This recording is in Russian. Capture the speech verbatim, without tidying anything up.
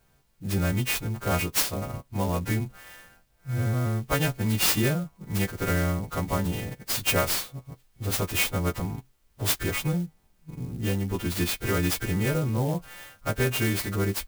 динамичным, кажется молодым. Понятно, не все. Некоторые компании сейчас достаточно в этом успешны. Я не буду здесь приводить примеры, но, опять же, если говорить